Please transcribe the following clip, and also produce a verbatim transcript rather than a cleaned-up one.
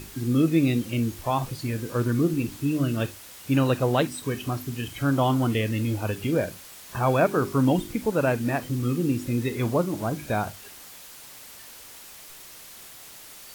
is moving in, in prophecy, or they're, or they're moving in healing. Like, you know, like a light switch must have just turned on one day and they knew how to do it. However, for most people that I've met who move in these things, it, it wasn't like that.